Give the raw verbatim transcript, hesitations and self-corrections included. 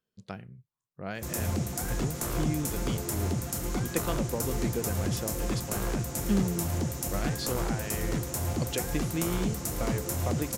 time, right? And I don't feel the need to, to take on a problem bigger than myself at this point in time, mm. right? So I objectively, by public